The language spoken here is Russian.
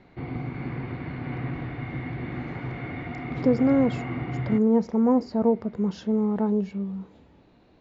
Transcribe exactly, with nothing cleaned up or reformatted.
ты знаешь что у меня сломался ропот машину оранжевую